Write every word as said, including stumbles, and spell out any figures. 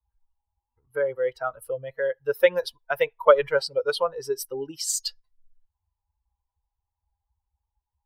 Very, very talented filmmaker. The thing that's, I think, quite interesting about this one is it's the least